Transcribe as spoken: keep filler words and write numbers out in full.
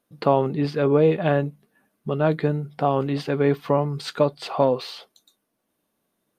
Town is away and Monaghan Town is away from Scots House.